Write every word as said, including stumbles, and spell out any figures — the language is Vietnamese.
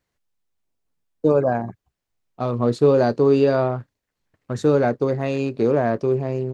Xưa là ờ, hồi xưa là tôi ờ, hồi xưa là tôi hay kiểu là tôi hay